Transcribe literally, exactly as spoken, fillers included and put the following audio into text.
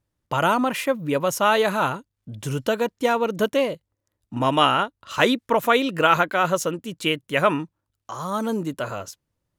परामर्शव्यवसायः द्रुतगत्या वर्धते, मम हैप्रोफ़ैल् ग्राहकाः सन्ति चेत्यहम् आनन्दितः अस्मि।